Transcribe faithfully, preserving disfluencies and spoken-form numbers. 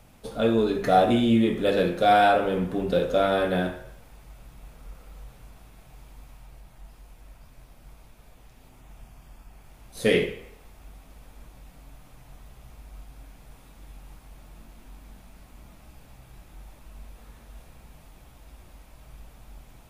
Algo del Caribe, Playa del Carmen, Punta de Cana. Sí,